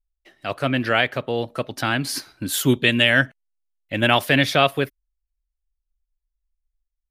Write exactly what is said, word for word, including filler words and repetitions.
I'll come in dry a couple couple times and swoop in there, and then I'll finish off with